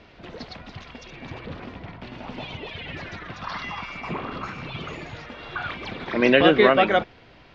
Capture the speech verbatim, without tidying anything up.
I mean, they're fuck just it, running. Fuck it up.